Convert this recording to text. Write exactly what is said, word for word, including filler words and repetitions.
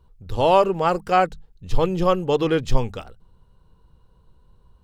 ধর মার কাট ঝনঝন বদলের ঝংকার